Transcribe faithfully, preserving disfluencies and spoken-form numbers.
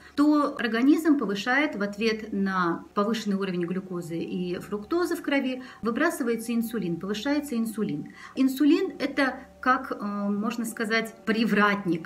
то организм повышает в ответ на повышенный уровень глюкозы и фруктозы в крови, выбрасывается инсулин, повышается инсулин. Инсулин – это, как можно сказать, привратник